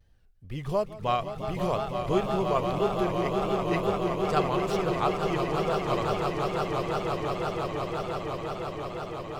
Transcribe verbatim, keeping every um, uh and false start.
বিঘত বা বিঘত দৈর্ঘ্য বা দূরত্বের একক যা মানুষের হাত দিয়ে